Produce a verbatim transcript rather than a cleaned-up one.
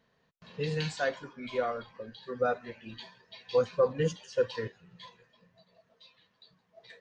His encyclopedia article "Probability" was published separately.